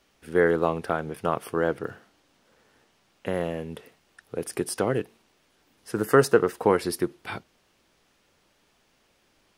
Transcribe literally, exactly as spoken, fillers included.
a very long time, if not forever. And let's get started. So the first step, of course, is to